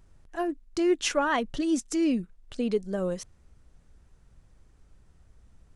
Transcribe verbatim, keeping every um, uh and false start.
Oh, do try, please do, pleaded Lois.